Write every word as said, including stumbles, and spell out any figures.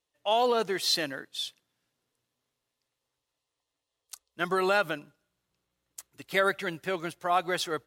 all other sinners. Number eleven, the character in Pilgrim's Progress are